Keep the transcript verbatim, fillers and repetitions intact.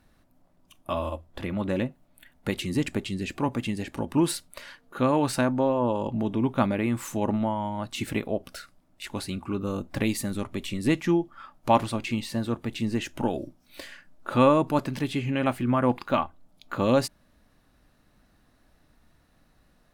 uh, trei modele, P cincizeci, P cincizeci Pro, P cincizeci Pro Plus, că o să aibă modulul camerei în formă cifrei opt și că o să includă trei senzori P cincizeci, patru sau cinci senzori P cincizeci Pro, că poate trece și noi la filmare opt K, că